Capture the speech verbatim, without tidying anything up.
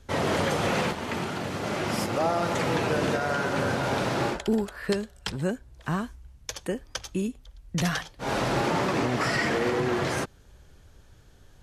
U H V A T I dan.